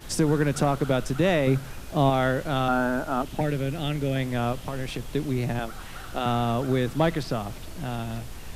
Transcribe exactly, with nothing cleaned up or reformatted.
that we're going to talk about today are uh, uh, part of an ongoing uh, partnership that we have uh, with Microsoft. Uh,